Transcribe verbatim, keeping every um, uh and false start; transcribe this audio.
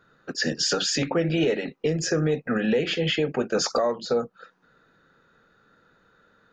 Subsequently, he had an intimate relationship with the sculptor